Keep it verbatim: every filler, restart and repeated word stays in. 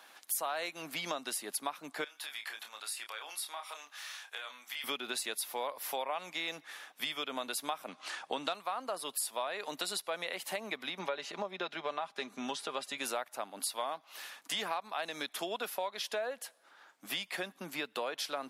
zeigen, wie man das jetzt machen könnte, wie könnte man das hier bei uns machen, ähm, wie würde das jetzt vor, vorangehen, wie würde man das machen. Und dann waren da so zwei, und das ist bei mir echt hängen geblieben, weil ich immer wieder drüber nachdenken musste, was die gesagt haben. Und zwar, die haben eine Methode vorgestellt, wie könnten wir Deutschland